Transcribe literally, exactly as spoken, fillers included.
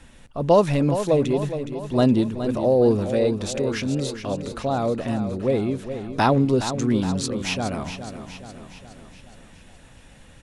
Above him floated, blended with all the vague distortions of the cloud and the wave, boundless dreams of shadow.